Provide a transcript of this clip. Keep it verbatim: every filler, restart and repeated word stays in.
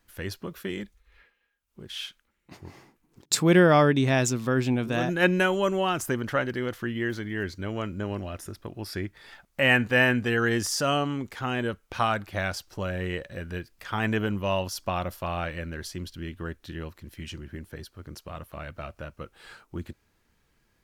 Facebook feed, which Twitter already has a version of that, and, and no one wants. They've been trying to do it for years and years. No one, no one wants this, but we'll see. And then there is some kind of podcast play that kind of involves Spotify, and there seems to be a great deal of confusion between Facebook and Spotify about that. But we could